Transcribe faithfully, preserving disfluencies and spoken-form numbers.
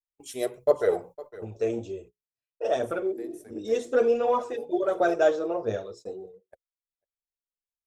tinha para o papel. Entendi. É, pra mim, isso para mim não afetou na qualidade da novela, assim.